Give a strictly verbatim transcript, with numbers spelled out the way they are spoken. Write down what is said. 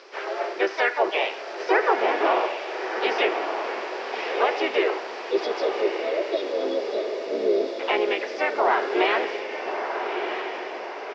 The Circle Gang. Circle Gang? Oh. You see, what you do? You should take this little thing when you see. And you make a circle out of man.